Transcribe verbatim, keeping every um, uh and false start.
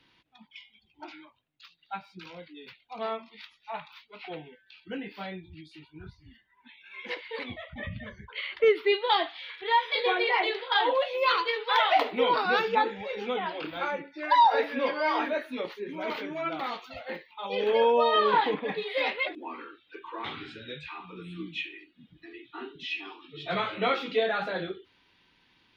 As you know, dear. Ah, welcome. When they find you, say, you know, see. It's the one. Definitely the one. Oh, yeah. No, no, it's not the one. It's not the one. No, let's see your face. Oh. Water, the crop is at the top of the food chain, and the unchallenged. Emma, don't you care outside, dude?